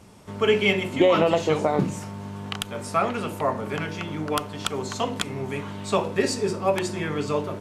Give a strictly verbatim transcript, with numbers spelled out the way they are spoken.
But again, if you yeah, want no, to like show... sounds. That sound is a form of energy, you want to show something moving. So this is obviously a result of